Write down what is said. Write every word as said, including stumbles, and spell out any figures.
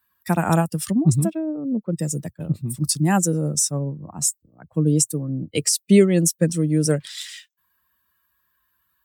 care arată frumos, uh-huh. dar nu contează dacă uh-huh. funcționează sau asta, acolo este un experience pentru user.